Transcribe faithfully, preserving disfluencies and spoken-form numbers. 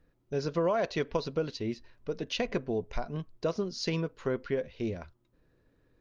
There's a variety of possibilities, but the checkerboard pattern doesn't seem appropriate here.